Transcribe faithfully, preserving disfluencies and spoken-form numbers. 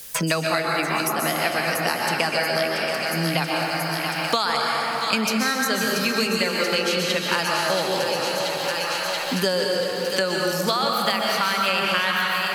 No part of me wants them and ever goes back together, like, never. But in terms of viewing their relationship as a whole, the the love that Kanye had